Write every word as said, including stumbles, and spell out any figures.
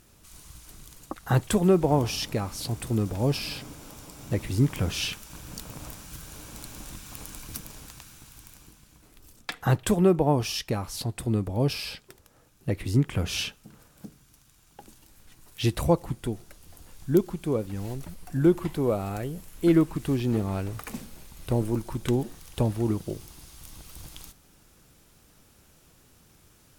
Un tourne-broche, car sans tourne-broche, la cuisine cloche. Un tourne-broche, car sans tourne-broche, la cuisine cloche. J'ai trois couteaux. Le couteau à viande, le couteau à ail et le couteau général. Tant vaut le couteau, tant vaut l'euro.